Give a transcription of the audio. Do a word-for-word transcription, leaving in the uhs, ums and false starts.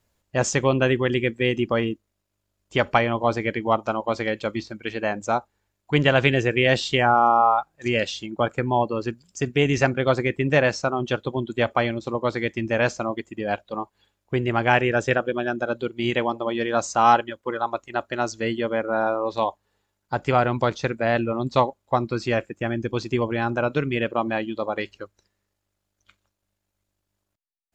E a seconda di quelli che vedi, poi ti appaiono cose che riguardano cose che hai già visto in precedenza. Quindi alla fine se riesci a... riesci in qualche modo, se, se vedi sempre cose che ti interessano, a un certo punto ti appaiono solo cose che ti interessano o che ti divertono. Quindi magari la sera prima di andare a dormire, quando voglio rilassarmi, oppure la mattina appena sveglio per, eh, non lo so, attivare un po' il cervello. Non so quanto sia effettivamente positivo prima di andare a dormire, però mi aiuta parecchio.